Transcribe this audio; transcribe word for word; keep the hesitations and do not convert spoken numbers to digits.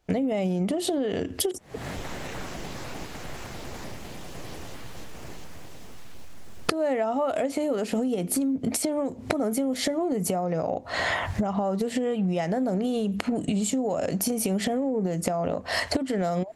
的原因，就是就。对，然后而且有的时候也进进入不能进入深入的交流，然后就是语言的能力不允许我进行深入的交流，就只能